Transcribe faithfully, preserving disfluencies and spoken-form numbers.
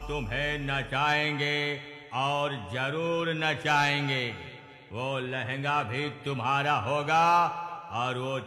तुम्हें नचाएंगे और जरूर नचाएंगे। वो लहंगा भी तुम्हारा होगा और वो